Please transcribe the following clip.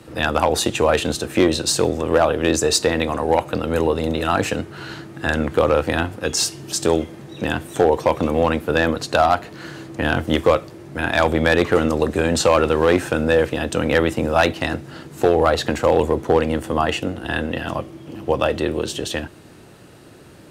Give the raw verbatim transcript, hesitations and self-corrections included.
Now the whole situation's diffused. It's still, the reality of it is they're standing on a rock in the middle of the Indian Ocean, and got a, you know, it's still, you know, four o'clock in the morning for them. It's dark. You know, you've got, you know, Alvi Medica in the lagoon side of the reef, and they're, you know, doing everything they can for race control of reporting information. And you know, like, what they did was just, you know,